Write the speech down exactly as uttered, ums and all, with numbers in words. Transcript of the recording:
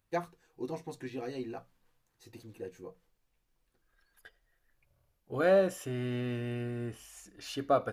cartes, autant je pense que Jiraya il l'a, ces techniques-là, tu vois. Ouais, c'est. c'est- Je sais pas,